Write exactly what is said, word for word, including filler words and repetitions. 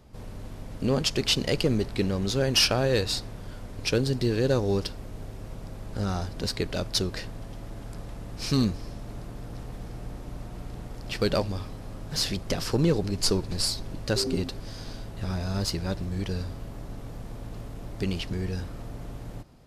Nur ein Stückchen Ecke mitgenommen, so ein Scheiß. Und schon sind die Räder rot. Ah, das gibt Abzug. Hm. Ich wollte auch mal... Also wie der vor mir rumgezogen ist. Wie das geht. Ja, ja, sie werden müde. Bin ich müde.